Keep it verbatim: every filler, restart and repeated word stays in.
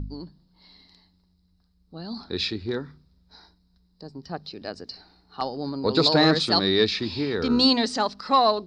Well? Is she here? Doesn't touch you, does it? How a woman will well, just answer herself, me. Is she here? Demean herself, crawl,